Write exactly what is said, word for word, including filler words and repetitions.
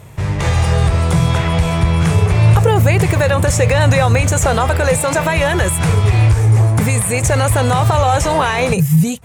Aproveita que o verão está chegando e aumente a sua nova coleção de Havaianas. Visite a nossa nova loja online.